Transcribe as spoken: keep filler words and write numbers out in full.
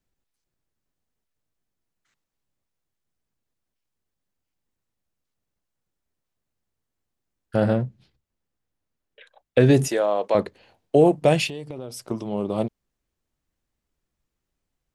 Hı hı. Evet ya bak, o ben şeye kadar sıkıldım orada. Hani